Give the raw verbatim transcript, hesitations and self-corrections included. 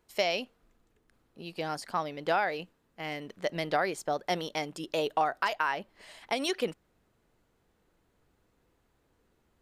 Faye. You can also call me Mendari, and that Mendari is spelled M E N D A R I I, and you can